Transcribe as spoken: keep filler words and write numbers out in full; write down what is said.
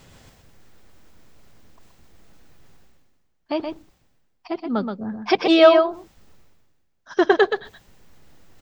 Hết hết mực à? Hết yêu.